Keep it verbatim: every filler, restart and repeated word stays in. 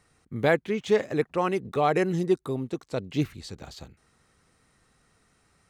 Battery چھےٚ اِلیکٹرٛانِک گاڑٮ۪ن ہٕنٛدِ قۭمتٕک ژتجی فیصد آسان۔